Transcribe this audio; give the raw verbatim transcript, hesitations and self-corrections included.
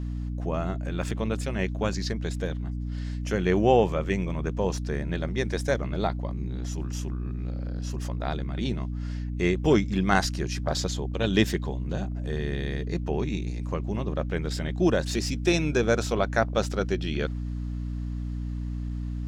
qua la fecondazione è quasi sempre esterna, cioè le uova vengono deposte nell'ambiente esterno, nell'acqua, sul, sul, sul fondale marino, e poi il maschio ci passa sopra, le feconda e, e poi qualcuno dovrà prendersene cura. Se si tende verso la K strategia,